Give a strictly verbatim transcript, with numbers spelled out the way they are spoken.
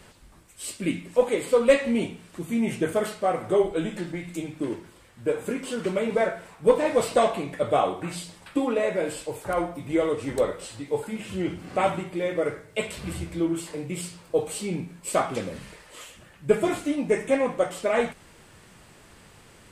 split. Okay, so let me, to finish the first part, go a little bit into the Fritzl domain, where what I was talking about, these two levels of how ideology works, the official public level, explicit rules, and this obscene supplement. The first thing that cannot but strike